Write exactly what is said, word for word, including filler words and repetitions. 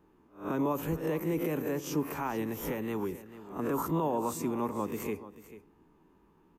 Mae modd rhedeg neu gerdded trwy cae yn y lle newydd, ond ewch nôl os yw yn ormod i chi.